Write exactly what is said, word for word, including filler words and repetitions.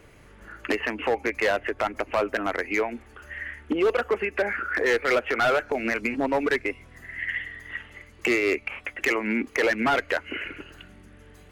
ese enfoque que hace tanta falta en la región, y otras cositas eh, relacionadas con el mismo nombre que que, que, lo, que la enmarca.